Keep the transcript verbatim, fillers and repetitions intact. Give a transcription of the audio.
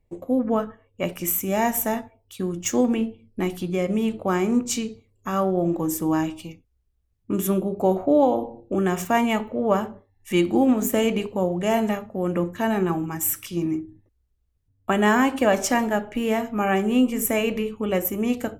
kubwa ya kisiasa, kiuchumi na kijamii kwa nchi au uongozi wake. Mzunguko huo unafanya kuwa vigumu zaidi kwa Uganda kuondokana na umaskini. Wanawake wachanga pia mara nyingi zaidi hulazimika